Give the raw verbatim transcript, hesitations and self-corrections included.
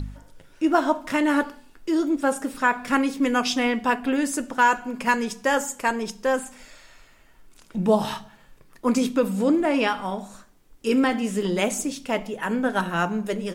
Überhaupt keiner hat irgendwas gefragt. Kann ich mir noch schnell ein paar Klöße braten? Kann ich das? Kann ich das? Boah. Und ich bewundere ja auch immer diese Lässigkeit, die andere haben, wenn ihre